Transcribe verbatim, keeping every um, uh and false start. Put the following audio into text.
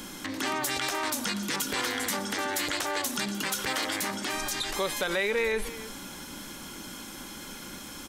Costa Alegre es